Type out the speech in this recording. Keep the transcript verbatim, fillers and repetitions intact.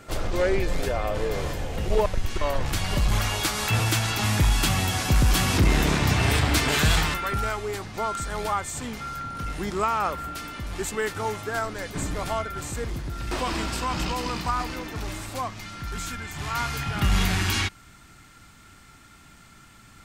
Crazy out here. What the? Right now we in Bronx, N Y C. We live. This is where it goes down at. This is the heart of the city. Fucking trucks rolling by, we don't give a fuck. This shit is live and down here.